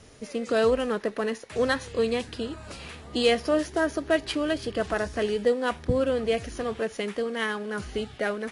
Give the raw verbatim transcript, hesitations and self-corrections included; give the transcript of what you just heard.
cinco euros, no te pones unas uñas aquí. Y esto está súper chulo, chica, para salir de un apuro, un día que se nos presente una, una cita, una